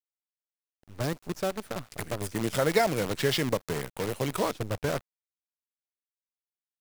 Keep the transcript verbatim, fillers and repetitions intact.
בעין קבוצה עדיפה. אני מסכים איתך לגמרי, אבל כשיש אמבפה, הכל יכול לקרות. אמבפה